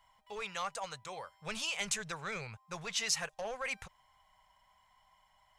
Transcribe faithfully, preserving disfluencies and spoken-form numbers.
boy knocked on the door. When he entered the room, the witches had already put